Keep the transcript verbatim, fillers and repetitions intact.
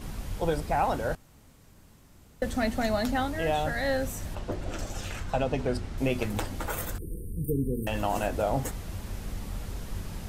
Well, there's a calendar. The twenty twenty-one calendar? Yeah. Sure is. I don't think there's naked men on it, though.